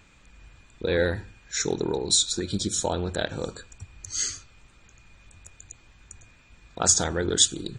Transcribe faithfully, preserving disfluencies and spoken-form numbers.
layer, shoulder rolls, so you can keep flying with that hook. Last time, regular speed.